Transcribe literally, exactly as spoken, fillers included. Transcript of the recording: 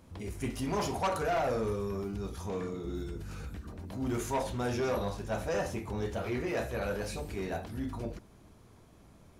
Et effectivement, je crois que là, euh, notre euh, coup de force majeur dans cette affaire, c'est qu'on est arrivé à faire la version qui est la plus complète.